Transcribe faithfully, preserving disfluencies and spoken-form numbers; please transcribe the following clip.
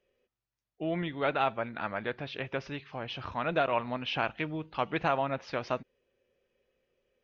او میگوید اولین عملیاتش احداث یک فاحشه‌خانه در آلمان شرقی بود تا بتواند سیاست